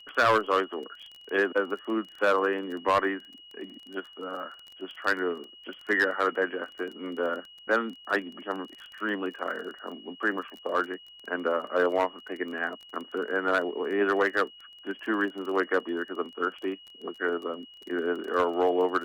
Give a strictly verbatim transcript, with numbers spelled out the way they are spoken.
sour is always the worst. It, the food's settling, your body's just uh, just trying to just figure out how to digest it, and uh, then I become extremely tired. I'm pretty much lethargic, and uh, I want to take a nap. I'm th- and then I either wake up. There's two reasons to wake up: either because I'm thirsty, or because I'm either, or a rollover